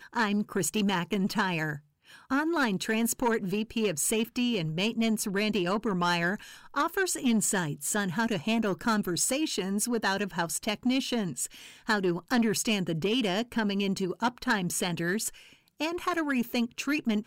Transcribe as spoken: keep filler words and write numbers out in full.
I'm Christy McIntyre. Online Transport V P of Safety and Maintenance Randy Obermeyer offers insights on how to handle conversations with out-of-house technicians, how to understand the data coming into uptime centers, and how to rethink treatment